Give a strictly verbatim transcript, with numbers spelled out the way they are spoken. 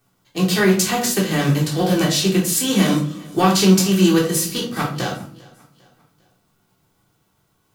and Carrie texted him and told him that she could see him watching T V with his feet propped up.